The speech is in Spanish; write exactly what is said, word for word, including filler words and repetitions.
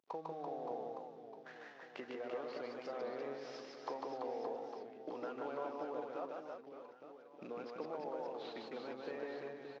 como que llegar a los treinta es como una nueva pubertad, no es como simplemente